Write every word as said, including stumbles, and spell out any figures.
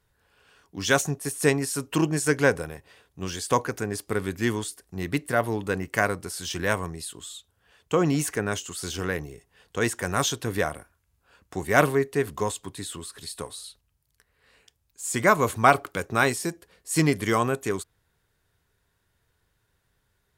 Ужасните сцени са трудни за гледане, но жестоката несправедливост не би трябвало да ни кара да съжаляваме Исус. Той не иска нашето съжаление. Той иска нашата вяра. Повярвайте в Господ Исус Христос. Сега в Марк петнайсет Синедрионът е